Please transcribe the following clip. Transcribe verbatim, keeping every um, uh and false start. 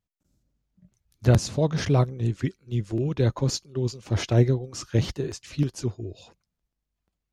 Das vorgeschlagene Niveau der kostenlosen Versteigerungsrechte ist viel zu hoch.